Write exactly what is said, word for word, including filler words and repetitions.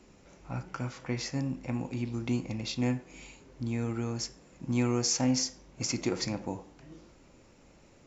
Alkaff Crescent, M O E Building and National Neuroscience Institute of Singapore